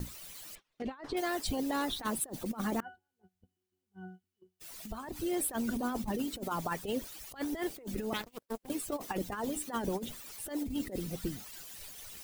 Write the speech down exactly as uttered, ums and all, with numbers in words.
રાજ્યના છેલ્લા શાસક મહારાજા ભારતીય સંઘમાં ભળી જવા માટે પંદર ફેબ્રુઆરી ઓગણીસો અડતાલીસ ના રોજ સંધિ કરી હતી.